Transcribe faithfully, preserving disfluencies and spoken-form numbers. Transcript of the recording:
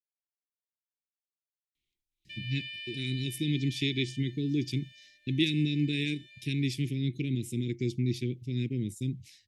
Yani asıl amacım şehir değiştirmek olduğu için bir yandan da eğer kendi işimi falan kuramazsam, arkadaşımın işi falan yapamazsam